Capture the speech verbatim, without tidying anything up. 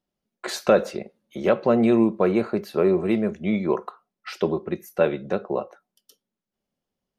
Кстати, я планирую поехать в свое время в Нью-Йорк, чтобы представить доклад.